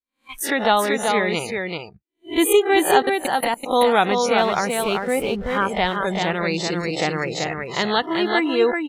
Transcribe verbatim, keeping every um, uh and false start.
extra dollars to your name. The secrets of the ethical rummage sale are sacred and passed down from generation to generation. And luckily for you,